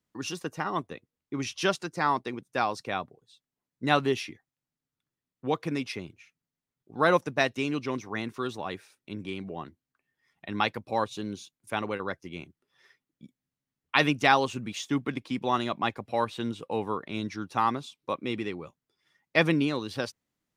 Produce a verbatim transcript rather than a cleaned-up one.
It was just a talent thing. It was just a talent thing with the Dallas Cowboys. Now this year, what can they change? Right off the bat, Daniel Jones ran for his life in game one, and Micah Parsons found a way to wreck the game. I think Dallas would be stupid to keep lining up Micah Parsons over Andrew Thomas, but maybe they will. Evan Neal, this has